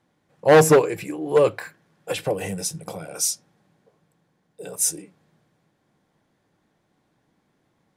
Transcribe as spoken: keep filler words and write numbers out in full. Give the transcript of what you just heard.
Also, if you look, I should probably hand this into class. Let's see.